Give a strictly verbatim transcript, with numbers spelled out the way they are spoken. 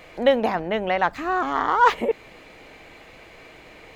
หนึ่งแถมหนึ่งเลยเหรอคะ